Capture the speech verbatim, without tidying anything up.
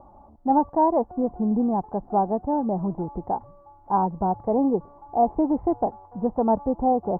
नमस्कार, एसपीएस हिंदी में आपका स्वागत है और मैं हूं ज्योतिका। आज बात करेंगे ऐसे विषय पर जो समर्पित है एक